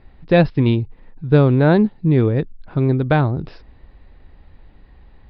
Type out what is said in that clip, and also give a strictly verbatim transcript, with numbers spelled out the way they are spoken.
Destiny, though none knew it, hung in the balance.